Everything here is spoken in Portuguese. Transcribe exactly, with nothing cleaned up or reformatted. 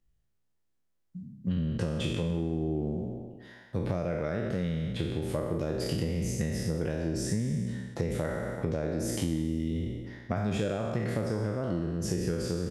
Então, tipo, no, no Paraguai tem, tipo, faculdades que tem residência, no Brasil sim, tem faculdades que... Mas, no geral, tem que fazer o revalida. Não sei se você